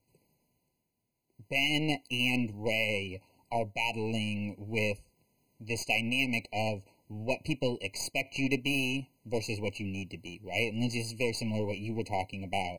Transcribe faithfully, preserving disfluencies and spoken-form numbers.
Ben and Ray are battling with this dynamic of what people expect you to be versus what you need to be, right? And this is very similar to what you were talking about